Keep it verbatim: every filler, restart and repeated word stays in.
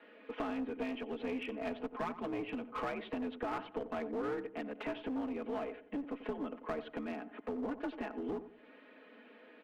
defines evangelization as the proclamation of Christ and his gospel by word and the testimony of life in fulfillment of Christ's command. But what does that look like?